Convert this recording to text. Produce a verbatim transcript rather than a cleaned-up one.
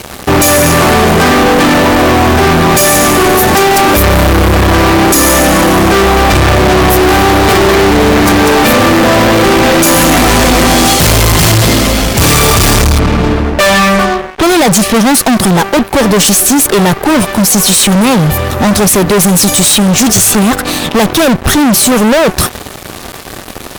La différence entre la Haute Cour de justice et la Cour constitutionnelle, entre ces deux institutions judiciaires, laquelle prime sur l'autre.